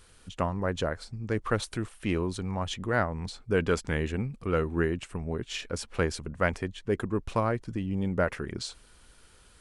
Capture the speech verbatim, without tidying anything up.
On by Jackson, they pressed through fields and marshy grounds, their destination a low ridge from which, as a place of advantage, they could reply to the Union batteries.